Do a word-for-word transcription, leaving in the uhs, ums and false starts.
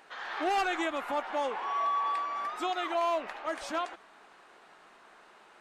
What a game of football! Donegal are champions.